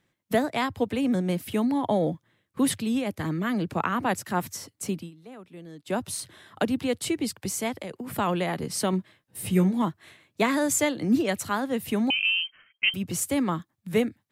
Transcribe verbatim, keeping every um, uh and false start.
Hvad er problemet med fjumreår? Husk lige, at der er mangel på arbejdskraft til de lavtlønnede jobs, og de bliver typisk besat af ufaglærte som fjumre. Jeg havde selv niogtredive fjumre. Vi bestemmer, hvem